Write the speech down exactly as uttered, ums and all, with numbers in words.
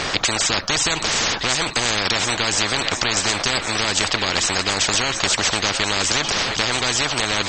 İkinci saatdə isə Rəhim, e, Rəhim Qaziyevin prezidentə müraciəti barəsində danışılacaq. Keçmiş Müdafiə Naziri Rəhim Qaziyev nələr